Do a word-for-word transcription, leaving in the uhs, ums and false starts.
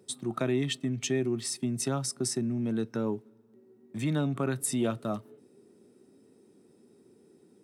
nostru care ești în ceruri, sfințească-se numele Tău. Vină împărăția Ta.